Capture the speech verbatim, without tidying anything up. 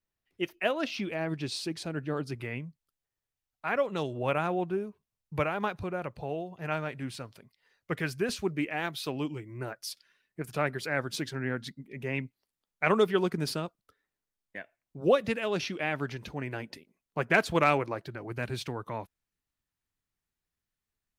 If L S U averages six hundred yards a game, I don't know what I will do, but I might put out a poll and I might do something, because this would be absolutely nuts if the Tigers average six hundred yards a game. I don't know if you're looking this up. Yeah. What did L S U average in twenty nineteen? Like, that's what I would like to know with that historic offense.